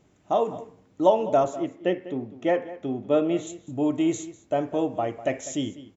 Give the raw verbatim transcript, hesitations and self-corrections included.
How long does it take to get to Burmese Buddhist Temple by taxi?